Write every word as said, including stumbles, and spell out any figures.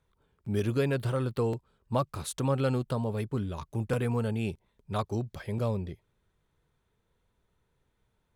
మెరుగైన ధరలతో మా కస్టమర్లను తమ వైపు లాక్కుంటారేమోనని నాకు భయంగా ఉంది.